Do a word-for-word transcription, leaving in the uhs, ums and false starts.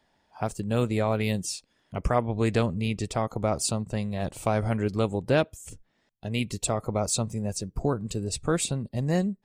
I have to know the audience. I probably don't need to talk about something at five hundred level depth. I need to talk about something that's important to this person, and then